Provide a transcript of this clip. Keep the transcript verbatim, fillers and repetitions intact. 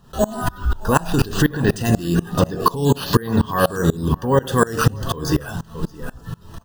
Glass was a frequent attendee of the Cold Spring Harbor Laboratory Symposia.